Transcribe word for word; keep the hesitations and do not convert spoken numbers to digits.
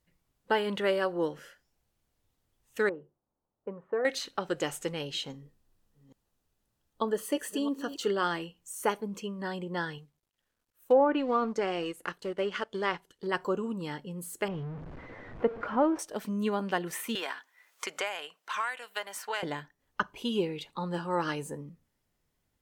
by Andrea Wolf. three. In Search of a Destination. On the sixteenth of July, seventeen ninety-nine, forty-one days after they had left La Coruña in Spain, the coast of New Andalusia, today part of Venezuela, appeared on the horizon.